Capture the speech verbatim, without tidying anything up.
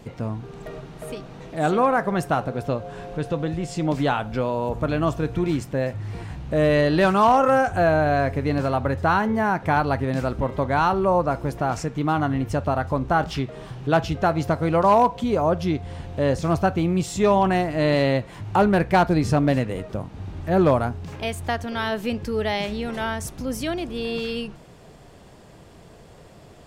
Sì. E allora com'è stato questo, questo bellissimo viaggio per le nostre turiste? Eh, Leonor eh, che viene dalla Bretagna, Carla che viene dal Portogallo, da questa settimana hanno iniziato a raccontarci la città vista coi loro occhi. Oggi eh, sono state in missione eh, al mercato di San Benedetto. E allora? È stata un'avventura, un'esplosione di